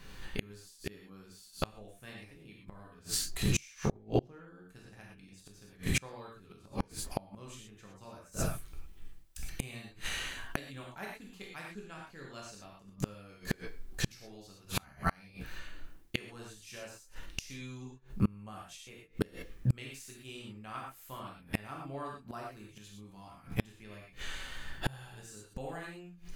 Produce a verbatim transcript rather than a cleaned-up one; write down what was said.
it was it was a whole thing. I think he borrowed his controller because it had to be a specific controller because it was always all motion controls, all that stuff. And I, you know, I could care, I could not care less about the, the c- controls at the time, right? It was just too much. It, it makes the game not fun, and I'm more likely to just move on and just be like, uh, this is boring.